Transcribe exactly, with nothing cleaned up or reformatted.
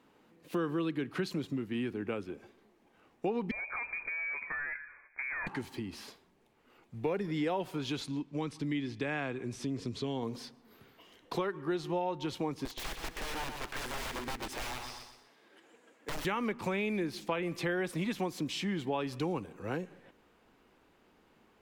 for a really good Christmas movie either, does it? What would be of peace? Buddy the Elf is just wants to meet his dad and sing some songs. Clark Griswold just wants his John McClane is fighting terrorists and he just wants some shoes while he's doing it, right?